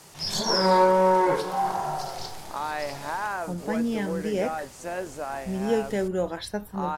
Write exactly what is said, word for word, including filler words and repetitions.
Konpainia handiek milioika euro gastatzen